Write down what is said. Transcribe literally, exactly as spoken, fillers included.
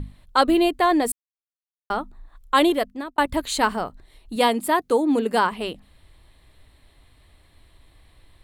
अभिनेता नसीरुद्दीन शाह आणि रत्ना पाठक शाह यांचा तो मुलगा आहे.